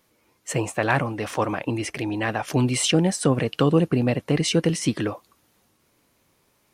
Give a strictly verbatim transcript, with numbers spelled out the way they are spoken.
Se instalaron de forma indiscriminada fundiciones sobre todo el primer tercio del siglo.